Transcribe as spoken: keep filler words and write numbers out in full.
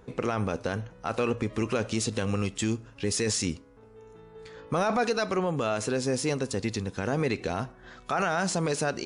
perlambatan atau lebih buruk lagi sedang menuju resesi. Mengapa kita perlu membahas resesi yang terjadi di negara Amerika? Karena sampai saat